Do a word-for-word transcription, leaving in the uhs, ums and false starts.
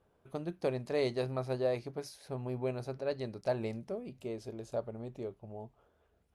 conductor entre ellas, más allá de que pues son muy buenos atrayendo talento y que se les ha permitido como